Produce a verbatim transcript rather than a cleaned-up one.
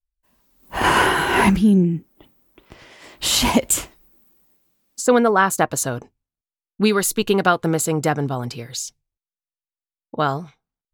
I mean, shit. So in the last episode, we were speaking about the missing Devon volunteers. Well,